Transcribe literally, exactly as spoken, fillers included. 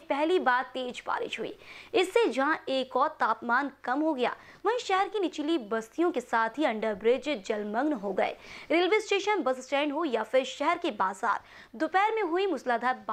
पहली बार तेज बारिश हुई। इससे जहां एक और तापमान कम हो गया, वहीं शहर की निचली बस्तियों के साथ ही अंडरब्रिज जलमग्न हो गए। रेलवे स्टेशन, बस स्टैंड हो या फिर शहर के बाजार, दोपहर में हुई मूसलाधार